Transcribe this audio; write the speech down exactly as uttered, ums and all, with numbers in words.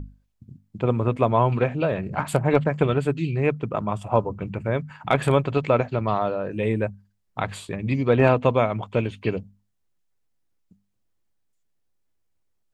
انت لما تطلع معاهم رحله، يعني احسن حاجه في رحله المدرسه دي ان هي بتبقى مع صحابك، انت فاهم، عكس ما انت تطلع رحله مع العيله. عكس يعني دي بيبقى ليها طابع مختلف كده.